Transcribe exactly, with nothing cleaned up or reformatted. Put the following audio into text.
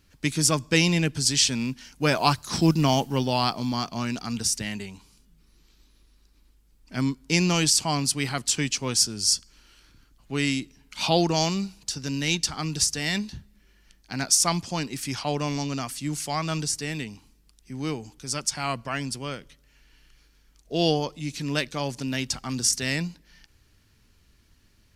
because I've been in a position where I could not rely on my own understanding. And in those times, we have two choices. We hold on to the need to understand, and at some point, if you hold on long enough, you'll find understanding. You will, because that's how our brains work. Or you can let go of the need to understand